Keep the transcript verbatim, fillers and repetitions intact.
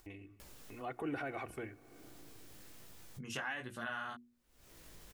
مع كل حاجه حرفيا. مش عارف انا